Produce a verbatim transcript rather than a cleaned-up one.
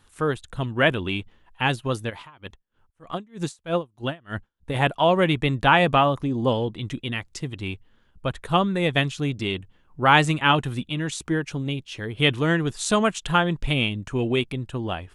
first come readily, as was their habit, for under the spell of glamour they had already been diabolically lulled into inactivity, but come they eventually did, rising out of the inner spiritual nature he had learned with so much time and pain to awaken to life.